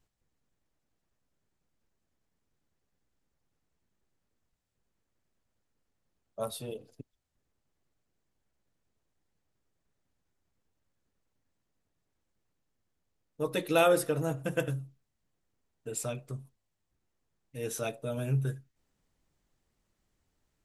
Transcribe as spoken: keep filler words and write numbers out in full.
Así es. No te claves, carnal. Exacto, exactamente.